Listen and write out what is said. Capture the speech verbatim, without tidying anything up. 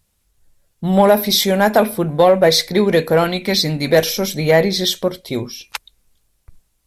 Molt aficionat al futbol va escriure cròniques en diversos diaris esportius.